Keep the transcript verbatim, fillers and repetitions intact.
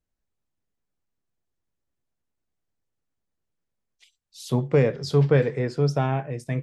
Súper, súper, eso está, está